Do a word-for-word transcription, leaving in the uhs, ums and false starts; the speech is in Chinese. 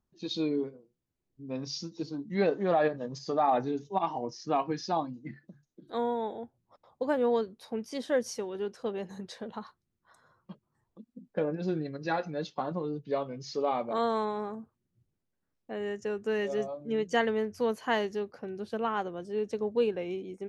就是能吃，就是越越来越能吃辣了，就是辣好吃啊，会上瘾。哦，我感觉我从记事儿起我就特别能吃辣。可能就是你们家庭的传统是比较能吃辣的。嗯，感觉就对，就因为呃，家里面做菜就可能都是辣的吧，就是这个味蕾已经